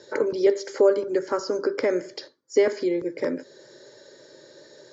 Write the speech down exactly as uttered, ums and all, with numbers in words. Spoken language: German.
um die jetzt vorliegende Fassung gekämpft, sehr viel gekämpft.